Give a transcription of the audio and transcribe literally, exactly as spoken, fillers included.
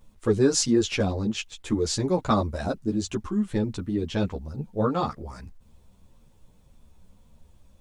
For this he is challenged to a single combat that is to prove him to be a gentleman or not one.